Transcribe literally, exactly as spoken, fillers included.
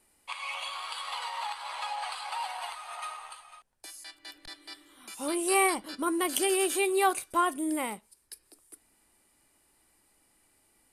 O nie! Mam nadzieję, że nie odpadnę.